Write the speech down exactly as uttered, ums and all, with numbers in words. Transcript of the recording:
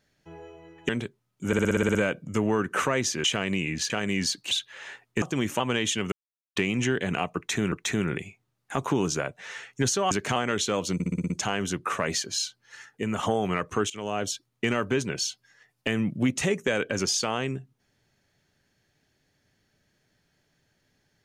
And that the word crisis, Chinese, Chinese, is often a combination of the danger and opportunity. How cool is that? You know, so often we find ourselves in times of crisis, in the home, in our personal lives, in our business. And we take that as a sign